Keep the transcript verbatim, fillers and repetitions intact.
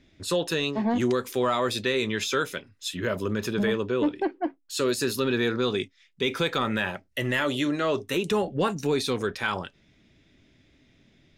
consulting, mm-hmm. you work four hours a day and you're surfing. So you have limited availability. So it says limited availability. They click on that. And now you know they don't want voiceover talent.